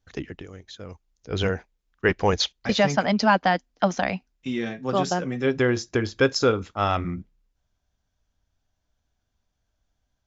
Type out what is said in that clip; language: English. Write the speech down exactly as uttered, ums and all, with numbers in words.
that you're doing. So those are great points. Did you have something to add there? Oh, sorry. Yeah, well, just, I mean, there, there's there's bits of um,